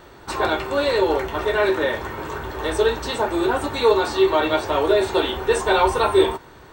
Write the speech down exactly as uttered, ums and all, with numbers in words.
から声をかけられて、それに小さくうなずくようなシーンもありました小田義則ですから、おそらく